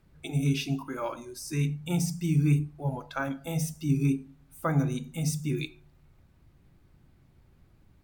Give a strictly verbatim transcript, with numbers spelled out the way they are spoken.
In Haitian Creole, you say inspire. One more time, inspire. Finally, inspire.